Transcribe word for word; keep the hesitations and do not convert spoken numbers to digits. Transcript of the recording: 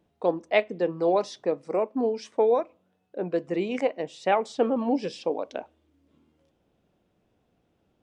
Komt ek de Noarske wrotmûs foar, in bedrige en seldsume mûzesoarte.